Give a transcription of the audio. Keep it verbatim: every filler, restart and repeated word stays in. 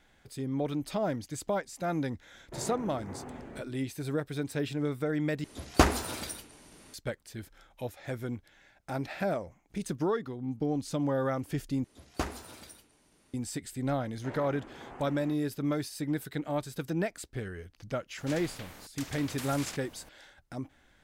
In modern times, despite standing, to some minds at least, as a representation of a very medieval perspective of heaven and hell. Peter Bruegel, born somewhere around fifteen sixty-nine, is regarded by many as the most significant artist of the next period, the Dutch Renaissance. He painted landscapes and